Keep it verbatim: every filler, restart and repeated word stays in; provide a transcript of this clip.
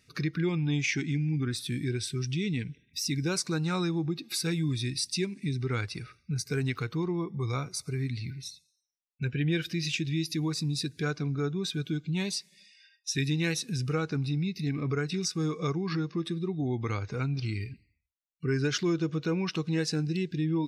подкрепленный еще и мудростью и рассуждением, всегда склоняло его быть в союзе с тем из братьев, на стороне которого была справедливость. Например, в тысяча двести восемьдесят пятом году святой князь, соединяясь с братом Дмитрием, обратил свое оружие против другого брата, Андрея. Произошло это потому, что князь Андрей привел